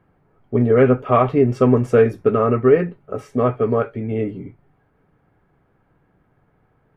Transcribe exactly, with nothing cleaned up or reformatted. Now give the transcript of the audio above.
When you're at a party and someone says banana bread, a sniper might be near you.